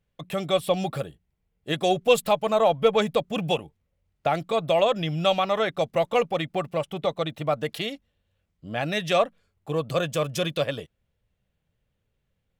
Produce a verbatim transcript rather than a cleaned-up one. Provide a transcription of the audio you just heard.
କର୍ତ୍ତୃପକ୍ଷଙ୍କ ସମ୍ମୁଖରେ ଏକ ଉପସ୍ଥାପନାର ଅବ୍ୟବହିତ ପୂର୍ବରୁ ତାଙ୍କ ଦଳ ନିମ୍ନମାନର ଏକ ପ୍ରକଳ୍ପ ରିପୋର୍ଟ ପ୍ରସ୍ତୁତ କରିଥିବା ଦେଖି ମ୍ୟାନେଜର କ୍ରୋଧରେ ଜର୍ଜରିତ ହେଲେ।